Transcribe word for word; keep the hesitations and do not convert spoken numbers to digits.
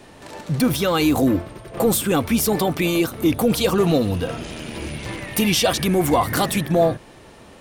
Deviens un héros, construis un puissant empire et conquiert le monde. Télécharge Game of War gratuitement